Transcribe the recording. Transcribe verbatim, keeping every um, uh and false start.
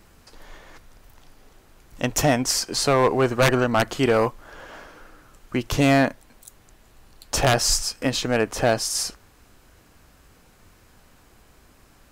intense. So with regular Mockito, we can't test instrumented tests